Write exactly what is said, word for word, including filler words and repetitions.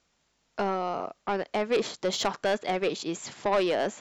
err on average the shortest average is four years